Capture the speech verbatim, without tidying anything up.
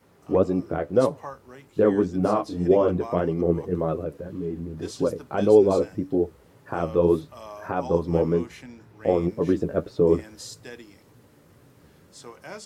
was in fact no. There was not one defining moment in my life that made me this way. I know a lot of people have those have those moments on a recent episode. So as